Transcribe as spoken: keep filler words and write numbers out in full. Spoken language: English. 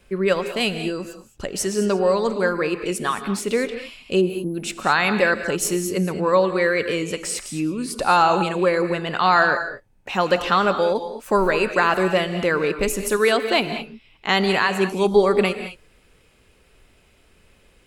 real thing. You have places in the world where rape is not considered a huge crime. There are places in the world where it is excused, uh, you know, where women are held accountable for rape rather than their rapists. It's a real thing. And, you know, as a global organization,